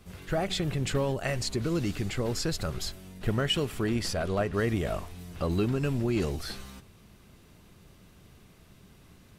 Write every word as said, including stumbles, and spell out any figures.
traction control and stability control systems, commercial-free satellite radio, aluminum wheels.